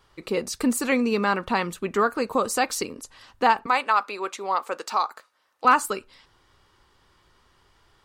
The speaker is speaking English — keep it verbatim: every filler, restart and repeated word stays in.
kids, considering the amount of times we directly quote sex scenes. That might not be what you want for the talk. Lastly,